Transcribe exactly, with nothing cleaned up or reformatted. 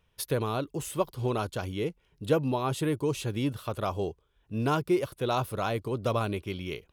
استعمال اس وقت ہونا چاہیے جب معاشرے کو شدید خطرہ ہو، نہ کہ اختلاف رائے کو دبانے کے لیے۔